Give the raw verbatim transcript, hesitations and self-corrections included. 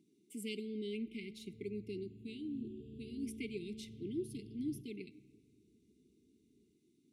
fizeram uma enquete perguntando qual, qual estereótipo, não, só, não estereótipo,